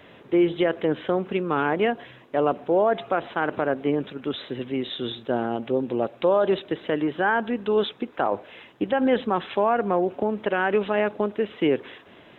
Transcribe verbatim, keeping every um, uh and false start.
desde a atenção primária, ela pode passar para dentro dos serviços da, do ambulatório especializado e do hospital. E da mesma forma, o contrário vai acontecer.